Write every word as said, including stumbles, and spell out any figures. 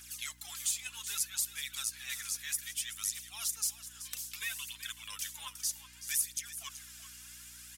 e o contínuo desrespeito às regras restritivas impostas, o Pleno do Tribunal de Contas decidiu por